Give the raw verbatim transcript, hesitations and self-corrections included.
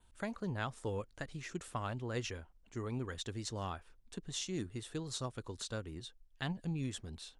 Franklin now thought that he should find leisure during the rest of his life to pursue his philosophical studies and amusements.